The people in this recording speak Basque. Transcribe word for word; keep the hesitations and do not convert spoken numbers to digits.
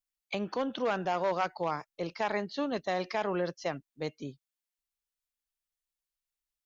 Enkontruan dago gakoa, elkar entzun eta elkar ulertzean, beti.